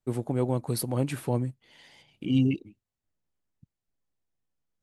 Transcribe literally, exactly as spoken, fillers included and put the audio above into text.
Eu vou comer alguma coisa, tô morrendo de fome. E